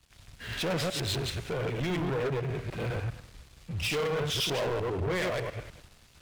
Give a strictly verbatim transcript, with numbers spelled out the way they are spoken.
Just as if uh, you read that uh, Jonah swallowed a whale,